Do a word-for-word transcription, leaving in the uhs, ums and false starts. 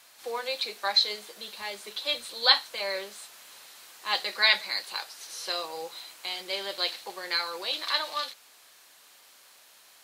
four new toothbrushes because the kids left theirs at their grandparents' house. So, and they live like over an hour away, and I don't want